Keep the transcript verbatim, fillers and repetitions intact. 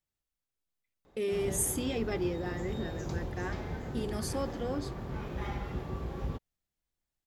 Eh, sí hay variedades, la verdad, acá. Y nosotros